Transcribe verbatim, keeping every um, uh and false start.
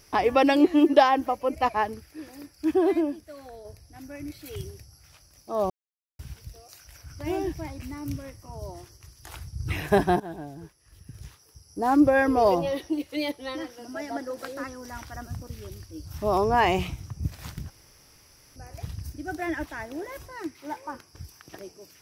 Ah, iba ng daan papuntahan. Ito, number ni Shane. Oh. twenty-five number ko. Number mo. Mamaya malubat tayo lang para mag-kuryente. Oo nga eh. Di ba brand out tayo? Wala pa. Wala pa. Aray ko.